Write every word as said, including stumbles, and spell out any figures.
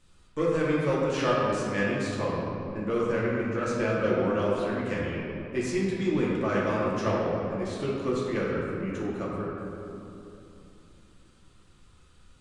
Both having felt the sharpness of Manning's tone, and both having been dressed down by Ward Officer McKenney, they seemed to be linked by a bond of trouble, and they stood close together for mutual comfort.